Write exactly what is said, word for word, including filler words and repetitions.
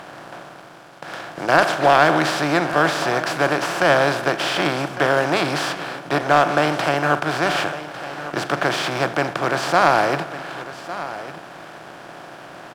And that's why we see in verse six that it says that she, Berenice, did not maintain her position. It's because she had been put aside